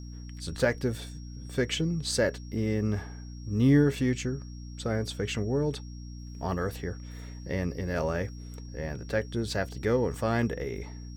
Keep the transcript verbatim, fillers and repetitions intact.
It's detective fiction set in near future science fiction world on Earth here and in L A. And detectives have to go and find a